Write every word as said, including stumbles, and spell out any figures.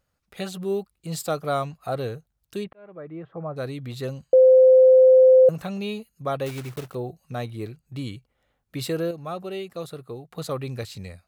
Facebook, Instagram आरो Twitter बायदि समाजारि बिजों नोंथांनि बादायगिरिफोरखौ नायगिर दि बिसोरो माबोरै गावसोरखौ फोसावदिंगासिनो।